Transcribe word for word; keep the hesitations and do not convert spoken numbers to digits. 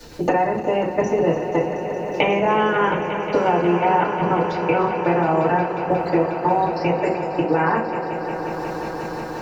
Entrar a ser presidente era todavía una opción, pero ahora como que uno siente que sí va